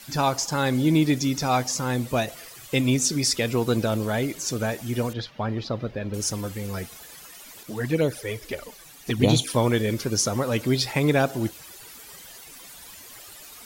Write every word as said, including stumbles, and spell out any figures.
detox time. You need a detox time, but it needs to be scheduled and done right so that you don't just find yourself at the end of the summer being like, where did our faith go? Did we yeah. just phone it in for the summer? Like, we just hang it up and we